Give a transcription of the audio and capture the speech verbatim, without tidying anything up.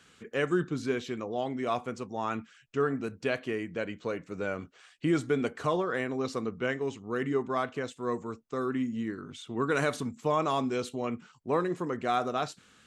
every position along the offensive line during the decade that he played for them. He has been the color analyst on the Bengals radio broadcast for over thirty years. We're going to have some fun on this one, learning from a guy that I